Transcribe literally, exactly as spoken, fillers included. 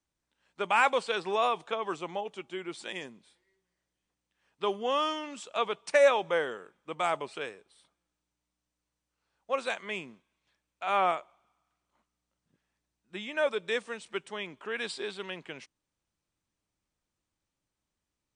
The Bible says love covers a multitude of sins. The wounds of a talebearer, the Bible says. What does that mean? Uh, do you know the difference between criticism and construction?